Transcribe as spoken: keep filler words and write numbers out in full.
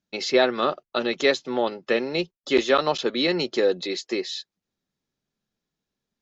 iniciar-me en aquest món tècnic que jo no sabia ni que existís.